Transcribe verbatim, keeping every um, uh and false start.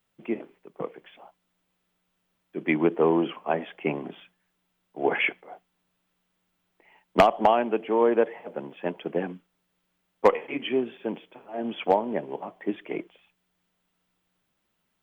give the perfect Son to be with those wise kings who worship her. Not mine the joy that heaven sent to them, for ages since time swung and locked his gates.